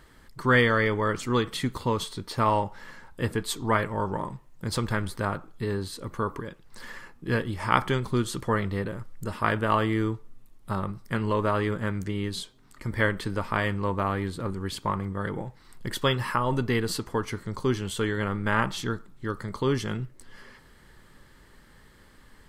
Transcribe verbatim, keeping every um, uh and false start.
gray area where it's really too close to tell if it's right or wrong. And sometimes that is appropriate. You have to include supporting data, the high value um, and low value M Vs compared to the high and low values of the responding variable. Explain how the data supports your conclusion. So you're going to match your, your conclusion